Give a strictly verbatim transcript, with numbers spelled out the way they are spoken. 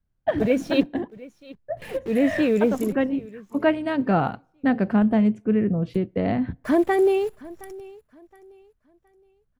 嬉しい、嬉しい、嬉しい、嬉しい。他に、他になんか、なんか簡単に作れるの教えて。簡単に簡単に簡単に簡単に